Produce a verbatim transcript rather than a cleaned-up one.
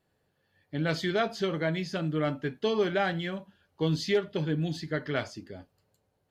En la ciudad se organizan durante todo el año conciertos de música clásica.